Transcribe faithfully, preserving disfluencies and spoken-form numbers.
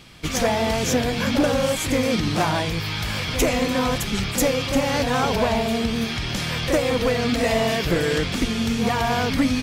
Treasure most in life cannot be taken away. There will never be a re